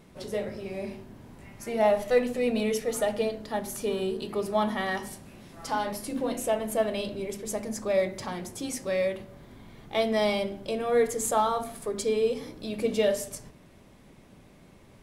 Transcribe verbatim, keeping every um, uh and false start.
which is over here. So you have thirty-three meters per second times t equals one half times two point seven seven eight meters per second squared times t squared. And then in order to solve for t, you could just